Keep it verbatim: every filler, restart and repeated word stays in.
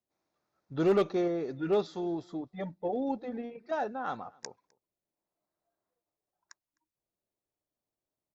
Duró lo que duró su, su tiempo útil y claro, nada más, po.